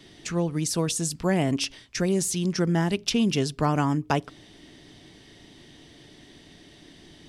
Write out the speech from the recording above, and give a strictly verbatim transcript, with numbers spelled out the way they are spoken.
Natural Resources branch, Trey has seen dramatic changes brought on by